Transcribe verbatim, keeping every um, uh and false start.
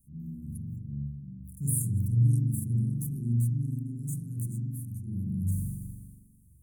Kesin. Tabii müfredat ve eğitim yayınları merkezinin fikri var.